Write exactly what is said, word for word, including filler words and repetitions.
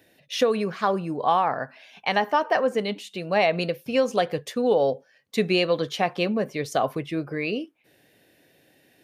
show you how you are. And I thought that was an interesting way. I mean, it feels like a tool to be able to check in with yourself. Would you agree?